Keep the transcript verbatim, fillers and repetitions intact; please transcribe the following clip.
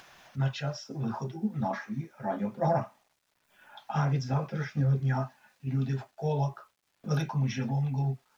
на час виходу нашої радіопрограми. А від завтрашнього дня люди в Колок, Великому Жілонгу,